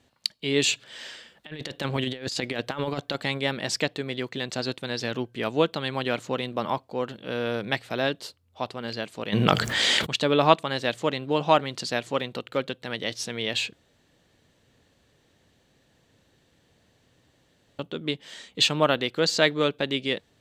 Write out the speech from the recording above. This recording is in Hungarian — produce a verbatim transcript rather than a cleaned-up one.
És említettem, hogy ugye összeggel támogattak engem, ez kétmillió kilencszázötvenezer rúpia volt, amely magyar forintban akkor ö, megfelelt hatvanezer forintnak. Most ebből a hatvanezer forintból harmincezer forintot költöttem egy egyszemélyes stb. És a maradék összegből pedig